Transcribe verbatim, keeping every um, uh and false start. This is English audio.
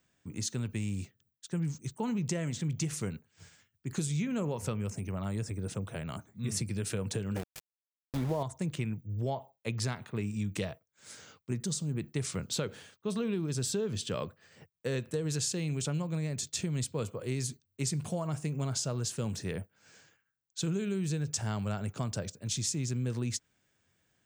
it's going to be it's going to be it's going to be daring. It's going to be different because you know what film you're thinking right now. You're thinking of the film K nine. Mm. You're thinking of the film Turner and Hooch. You are thinking what exactly you get, but it does something a bit different. So because Lulu is a service dog, uh, there is a scene which I'm not going to get into too many spoilers, but it is it's important I think when I sell this film to you. So Lulu's in a town without any context, and she sees a Middle East.